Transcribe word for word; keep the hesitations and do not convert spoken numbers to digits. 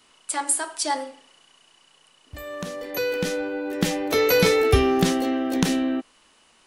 Chăm sóc chân.